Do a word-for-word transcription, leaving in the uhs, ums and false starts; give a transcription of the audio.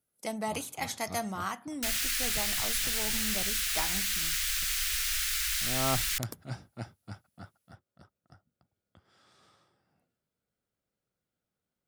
Dem Berichterstatter Martin möchte ich für seinen ausgewogenen Bericht danken.